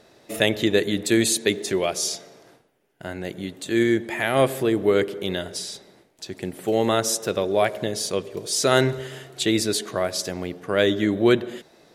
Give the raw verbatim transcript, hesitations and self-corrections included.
Thank you that you do speak to us and that you do powerfully work in us to conform us to the likeness of your Son, Jesus Christ. And we pray you would